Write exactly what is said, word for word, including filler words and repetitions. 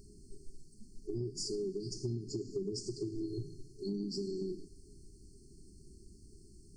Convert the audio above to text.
Alright, so that's pretty much it for this tutorial. I'm using